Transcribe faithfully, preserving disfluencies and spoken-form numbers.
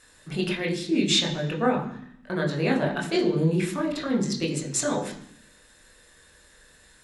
He carried a huge chapeau de bras, and under the other a fiddle nearly five times as big as himself.